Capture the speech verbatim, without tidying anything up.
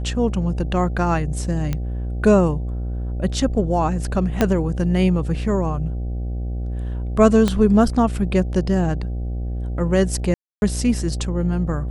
children with a dark eye and say, "Go, a Chippewa has come hither with the name of a Huron." Brothers, we must not forget the dead. A redskin never ceases to remember.